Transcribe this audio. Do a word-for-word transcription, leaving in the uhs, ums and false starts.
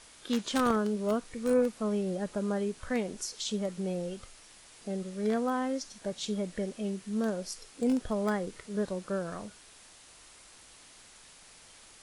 Qi-chan looked ruefully at the muddy prints she had made, and realized that she had been a most impolite little girl.